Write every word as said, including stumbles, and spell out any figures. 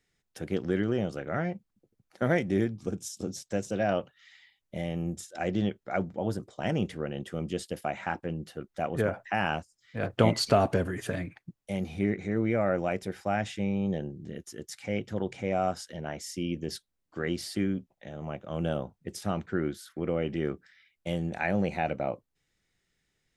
took it literally. I was like, all right, all right, dude, let's let's test it out. And I didn't, I, I wasn't planning to run into him. Just if I happened to, that was yeah. my path. Yeah. Don't and, stop everything. And here, here we are, lights are flashing and it's, it's total chaos. And I see this gray suit and I'm like, oh no, it's Tom Cruise. What do I do? And I only had about